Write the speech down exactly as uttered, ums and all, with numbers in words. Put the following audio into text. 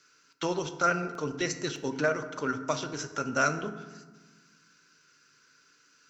¿Todos están contestes o claros con los pasos que se están dando?